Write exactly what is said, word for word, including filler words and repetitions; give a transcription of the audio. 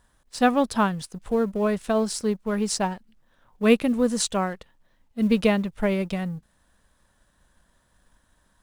Several times the poor boy fell asleep where he sat, wakened with a start, and began to pray again.